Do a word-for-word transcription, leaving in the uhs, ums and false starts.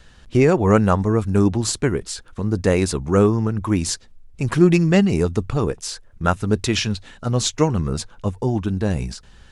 Here were a number of noble spirits from the days of Rome and Greece, including many of the poets, mathematicians, and astronomers of olden days.